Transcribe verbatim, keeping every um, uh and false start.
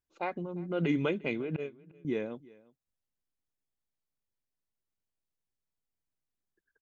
Phát nó nó đi mấy ngày mấy đêm mới về không?